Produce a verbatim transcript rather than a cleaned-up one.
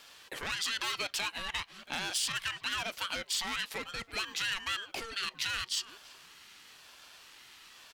Crazy by the time our second beautiful outside from the Benji and then call your jets.